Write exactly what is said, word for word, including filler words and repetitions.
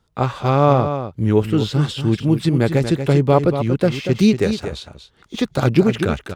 آہا! مےٚ اوس نہٕ زانٛہہ سوٗنچمت ز مےٚ گژھِ تۄہہ باپت یوٗتاہ شدیٖد احساس۔ یہ چھےٚ تعجبٕچ کتھ۔